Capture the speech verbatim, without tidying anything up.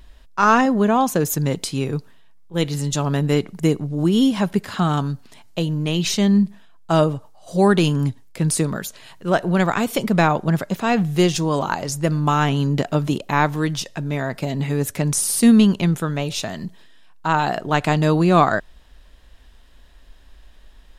I would also submit to you, ladies and gentlemen, that, that we have become a nation of hoarding consumers. Whenever I think about, whenever, if I visualize the mind of the average American who is consuming information, uh, like I know we are,